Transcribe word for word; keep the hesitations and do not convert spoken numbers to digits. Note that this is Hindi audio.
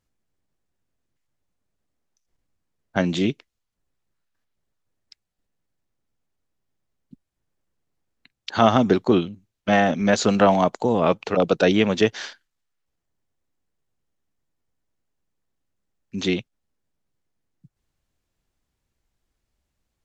हाँ जी। हाँ हाँ बिल्कुल। मैं मैं सुन रहा हूँ आपको, आप थोड़ा बताइए मुझे। जी।